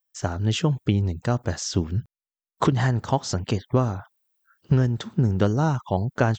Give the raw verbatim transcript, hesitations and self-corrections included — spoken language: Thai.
สามในช่วงปีหนึ่งพันเก้าร้อยแปดสิบคุณแฮนค็อกสังเกตว่าเงินทุกหนึ่งดอลลาร์ของการ